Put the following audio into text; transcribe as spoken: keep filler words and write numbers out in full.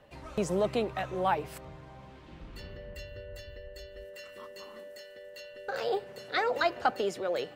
He's looking at life. I, I don't like puppies, really.